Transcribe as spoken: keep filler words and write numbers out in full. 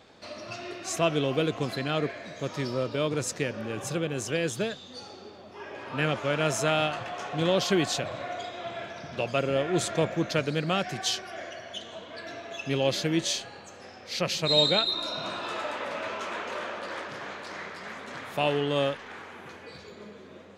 slavilo u velikom finalu protiv Beogradske Crvene zvezde. Nema poena za Miloševića. Dobar uskok u Čedomir Matić. Milošević, Šašaroga. Faul